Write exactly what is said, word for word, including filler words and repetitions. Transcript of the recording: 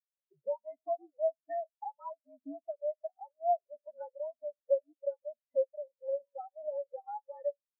जो बेचैनी एक से हमारी वीडियो समेत अन्य इस नगरों के कई प्रमुख क्षेत्र इसमें शामिल है, जहाँ पर